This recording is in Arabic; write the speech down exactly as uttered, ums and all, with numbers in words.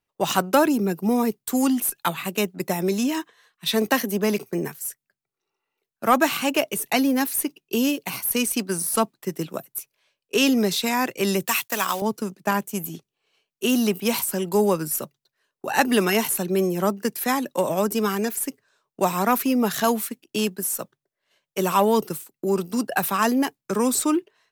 وحضّري مجموعة tools أو حاجات بتعمليها عشان تاخدي بالِك من نَفْسِك. رابع حاجة، اسألي نَفْسِك إيه إحساسي بالضبط دلوقتي؟ إيه المشاعر اللي تحت العواطف بتاعتي دي؟ إيه اللي بيحصل جوّه بالضبط؟ وقبل ما يحصل منّي ردة فعل اقعدي مع نَفْسِك واعرفي مخاوفِك إيه بالضبط. العواطف وردود أفعالنا رُسُل